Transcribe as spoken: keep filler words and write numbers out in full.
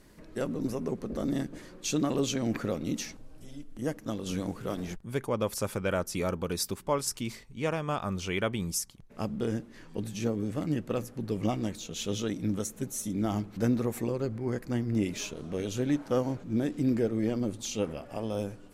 Ja bym zadał pytanie, czy należy ją chronić i jak należy ją chronić. Wykładowca Federacji Arborystów Polskich Jarema Andrzej Rabiński. Aby oddziaływanie prac budowlanych, czy szerzej inwestycji na dendroflorę było jak najmniejsze, bo jeżeli to my ingerujemy w drzewa, ale